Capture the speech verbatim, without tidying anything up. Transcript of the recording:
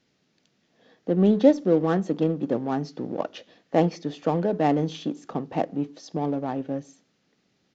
The majors will once again be the ones to watch, thanks to stronger balance sheets compared with smaller rivals.